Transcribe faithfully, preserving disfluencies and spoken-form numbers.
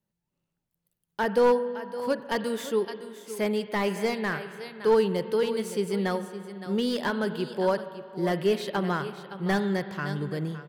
ꯑꯗꯣ ꯈꯨꯠ ꯑꯗꯨꯁꯨ ꯁꯦꯅꯤꯇꯥꯏꯖꯔꯅ ꯇꯣꯏꯅ ꯇꯣꯏꯅ ꯁꯤꯖꯤꯟꯅꯧ꯫ ꯃꯤ ꯑꯃꯒꯤ ꯄꯣꯠ ꯂꯒꯦꯖ ꯑꯃ ꯅꯪꯅ ꯊꯥꯡꯂꯨꯒꯅꯤ꯫